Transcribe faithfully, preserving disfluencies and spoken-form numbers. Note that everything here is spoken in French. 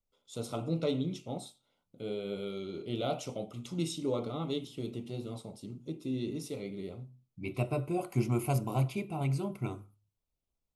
Ça sera le bon timing, je pense. Euh, et là, tu remplis tous les silos à grains avec euh, tes pièces de un centime. Et, t'es- et c'est réglé, hein. Mais t'as pas peur que je me fasse braquer, par exemple?